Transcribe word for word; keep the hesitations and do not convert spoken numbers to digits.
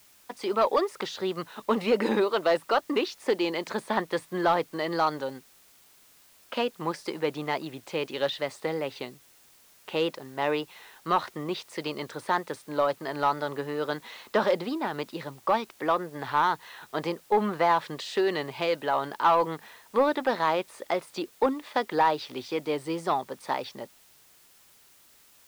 hat sie über uns geschrieben und wir gehören, weiß Gott, nicht zu den interessantesten Leuten in London. Kate musste über die Naivität ihrer Schwester lächeln. Kate und Mary mochten nicht zu den interessantesten Leuten in London gehören, doch Edwina mit ihrem goldblonden Haar und den umwerfend schönen hellblauen Augen wurde bereits als die Unvergleichliche der Saison bezeichnet.